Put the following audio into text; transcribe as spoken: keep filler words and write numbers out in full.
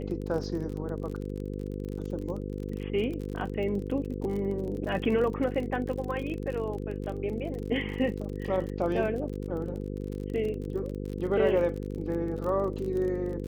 que está así de fuera para acá. ¿Hacen bol? Sí, hacen tour. Aquí no lo conocen tanto como allí, pero, pero también vienen. Claro, está bien, la verdad. La verdad. Sí. Yo, yo creo sí. que de, de rock y de